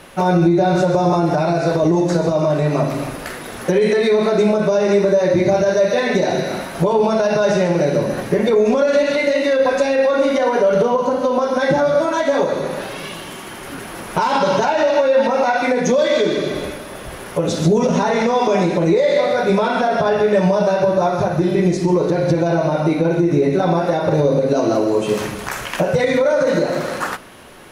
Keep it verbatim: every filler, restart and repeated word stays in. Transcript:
વિધાનસભામાં, ધારાસભા, લોકસભામાં ને એમાં તરી તરી વખત હિંમતભાઈ ની બધા ભેગા દાદા ક્યાં ગયા? બહુ મત આપ્યા છે એમણે તો, કેમ કે ઉંમર જ એટલી થઈ ગઈ, પચાસ પહોંચી ગયા હોય, અડધો વખત તો મત નાખ્યા હોય તો નાખ્યા હોય. આ બધા લોકોએ મત આપીને જોઈ ગયું, પણ સ્કૂલ હારી ન બની. પણ એક વખત ઈમાનદાર પાર્ટીને મત આપ્યો તો આખા દિલ્હીની સ્કૂલો જગજગારા મારતી કરી દીધી. એટલા માટે આપણે હવે બદલાવ લાવવો છે. અત્યારે બરાબર થઈ ગયા.